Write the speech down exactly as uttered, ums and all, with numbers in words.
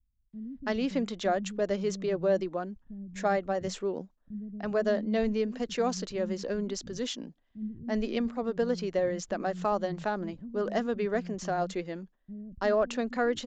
I leave him to judge whether his be a worthy one, tried by this rule, and whether, knowing the impetuosity of his own disposition, and the improbability there is that my father and family will ever be reconciled to him, I ought to encourage